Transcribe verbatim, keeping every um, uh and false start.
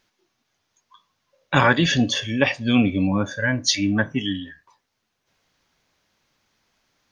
aɣlif n tfellaḥt d unegmu afran d tgemma tilellant